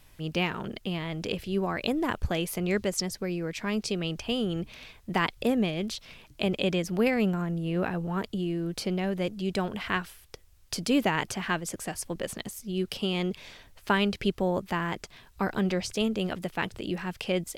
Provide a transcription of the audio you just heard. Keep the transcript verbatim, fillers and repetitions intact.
me down. And if you are in that place in your business where you are trying to maintain that image and it is wearing on you, I want you to know that you don't have to do that to have a successful business. You can find people that are understanding of the fact that you have kids